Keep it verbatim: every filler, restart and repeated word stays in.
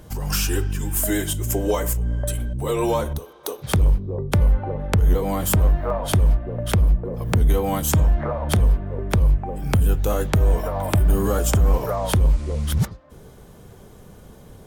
Brown shape, two face, good for wife. Deep, well white, up, up, slow, slow, slow. I beg your wine slow, slow, slow. I beg your wine slow, slow, slow. You know you're tight, dog. You the right straw, slow, slow.